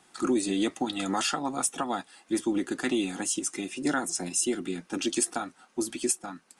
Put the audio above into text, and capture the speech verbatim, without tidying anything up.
Грузия, Япония, Маршалловы Острова, Республика Корея, Российская Федерация, Сербия, Таджикистан, Узбекистан.